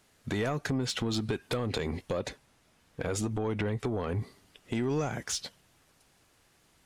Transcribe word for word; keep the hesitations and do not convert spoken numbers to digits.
The alchemist was a bit daunting, but, as the boy drank the wine, he relaxed.